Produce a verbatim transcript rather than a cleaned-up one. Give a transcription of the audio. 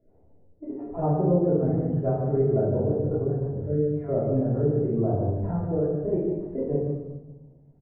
Is it possible to learn introductory level equivalent to first year of university level calculus-based physics?